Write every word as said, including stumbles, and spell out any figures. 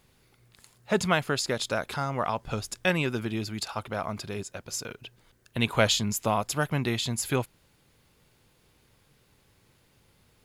Head to my first sketch dot com where I'll post any of the videos we talk about on today's episode. Any questions, thoughts, recommendations, feel free